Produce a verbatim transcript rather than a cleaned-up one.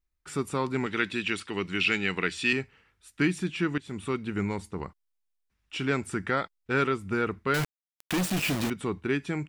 социал-демократического движения в России с тысяча восемьсот девяностого. Член ЦК эр эс дэ эр пэ в тысяча девятьсот третьем